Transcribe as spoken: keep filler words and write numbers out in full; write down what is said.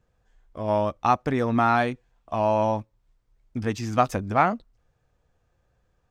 apríl, máj dvetisícdvadsaťdva.